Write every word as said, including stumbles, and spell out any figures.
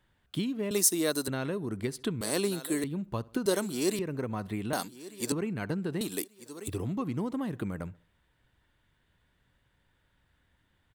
Key வேலை செய்யாததுனால ஒரு guest மேலையும் கீழையும் பத்து தரம் ஏறி இறங்குற மாதிரி எல்லாம் இதுவரை நடந்ததே இல்லை. இது ரொம்ப வினோதமா இருக்கு மேடம்.